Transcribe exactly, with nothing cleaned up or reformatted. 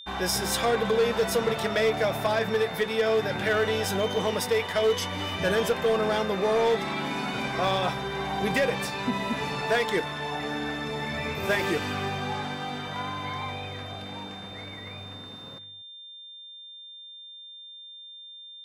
This is hard to believe that somebody can make a five-minute video that parodies an Oklahoma State coach that ends up going around the world. Uh, we did it. Thank you. Thank you.